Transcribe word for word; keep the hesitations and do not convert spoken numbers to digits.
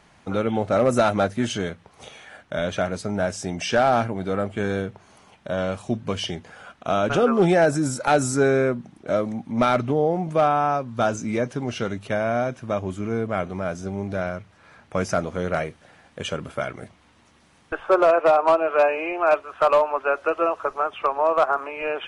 داره محترم و زحمتکشه شهرستان نسیم شهر. امیدوارم که خوب باشین. جان نوحی عزیز، از مردم و وضعیت مشارکت و حضور مردم عزیزمون در پای صندوق‌های رای اشاره بفرمایید. بسم الله الرحمن الرحیم. عرض سلام مجدد دارم خدمت شما و همه